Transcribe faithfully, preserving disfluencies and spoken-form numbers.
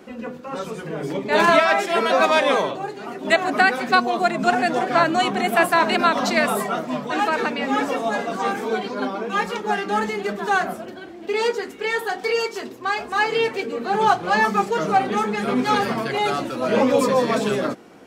Я о чем и говорю. Deputații fac un coridor pentru ca noi, presa, să avem acces în Parlament. Facem coridor din deputați. Treceți, presa, treceți, mai, mai repede, vă rog. Noi am făcut coridor pentru dumneavoastră. Treceți.